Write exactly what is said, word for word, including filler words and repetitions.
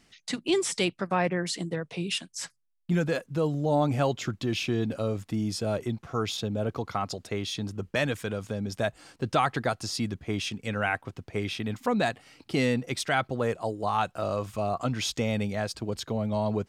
to in-state providers and their patients. You know, the, the long-held tradition of these uh, in-person medical consultations, the benefit of them is that the doctor got to see the patient, interact with the patient, and from that can extrapolate a lot of uh, understanding as to what's going on with